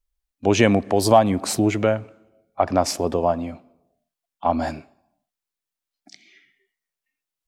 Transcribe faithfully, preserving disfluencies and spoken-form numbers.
Božiemu pozvaniu k službe a k nasledovaniu. Amen.